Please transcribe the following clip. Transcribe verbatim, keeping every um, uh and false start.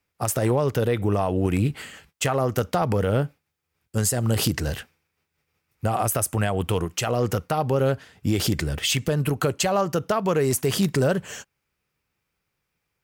Asta e o altă regulă a U R I, cealaltă tabără înseamnă Hitler. Da, asta spune autorul. Cealaltă tabără e Hitler. Și pentru că cealaltă tabără este Hitler,